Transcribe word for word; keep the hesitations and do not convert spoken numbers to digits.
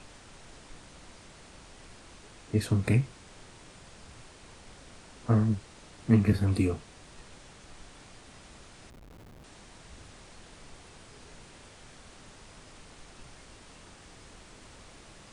¿Es un qué? Ah, ¿en qué sentido?